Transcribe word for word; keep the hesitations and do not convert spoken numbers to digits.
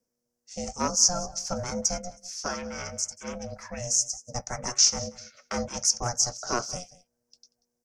He also fomented, financed, and increased the production and exports of coffee.